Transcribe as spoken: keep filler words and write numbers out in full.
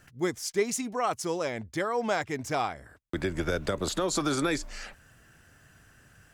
with Stacey Brotzel and Daryl McIntyre. We did get that dump of snow, so there's a nice